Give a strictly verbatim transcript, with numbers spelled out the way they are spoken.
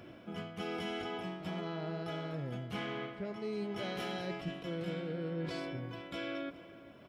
I'm coming back to first love.